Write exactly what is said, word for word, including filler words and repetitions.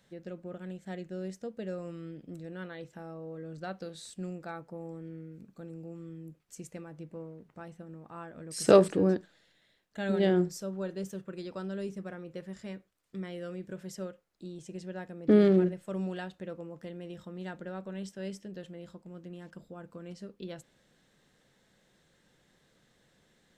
y otro por organizar y todo esto, pero yo no he analizado los datos nunca con, con ningún sistema tipo Python o R o lo que sea. Software. Claro, con yeah. ningún software de estos, porque yo cuando lo hice para mi T F G me ayudó mi profesor y sí que es verdad que me dio mm. un par de fórmulas, pero como que él me dijo, mira, prueba con esto, esto, entonces me dijo cómo tenía que jugar con eso y ya está.